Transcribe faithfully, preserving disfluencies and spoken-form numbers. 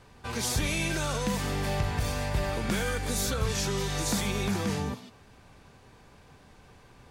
Casino, American Social Casino.